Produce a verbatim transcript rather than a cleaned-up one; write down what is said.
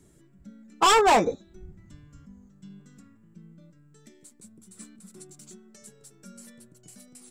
oval,